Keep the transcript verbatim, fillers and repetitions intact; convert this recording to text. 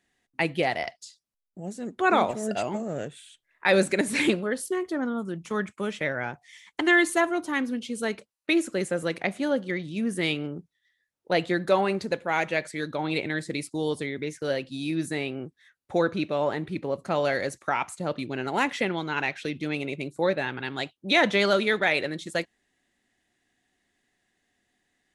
I get it. Wasn't but also George Bush. I was gonna say we're smack dab in the middle of the George Bush era, and there are several times when she's like, basically says like, I feel like you're using, like you're going to the projects, or you're going to inner city schools, or you're basically like using poor people and people of color as props to help you win an election while not actually doing anything for them. And I'm like, yeah, J-Lo, you're right. And then she's like,